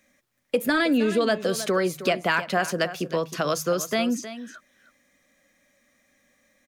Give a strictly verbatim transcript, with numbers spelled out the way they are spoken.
It's not unusual that those stories get back to us or that people tell us those things.